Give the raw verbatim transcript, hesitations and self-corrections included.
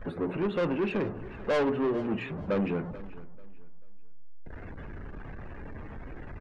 Oturuyor sadece şey, daha ucuz olduğu için bence.